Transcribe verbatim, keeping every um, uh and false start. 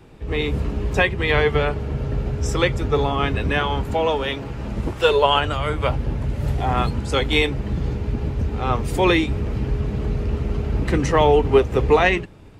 Me, taken me over, selected the line, and now I'm following the line over. Um, so again, um, fully controlled with the blade.